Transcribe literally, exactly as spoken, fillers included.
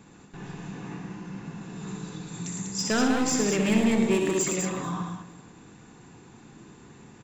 Самые современные двигатели.